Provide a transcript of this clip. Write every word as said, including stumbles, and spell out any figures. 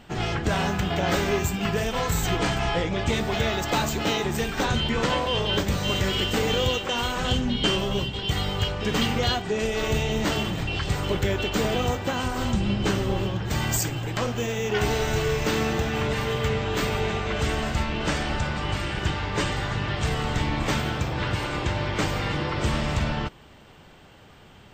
Tanta es mi devoción, en el tiempo y el espacio eres el campeón. Porque te quiero tanto, te vine a ver. Porque te quiero tanto, siempre volveré.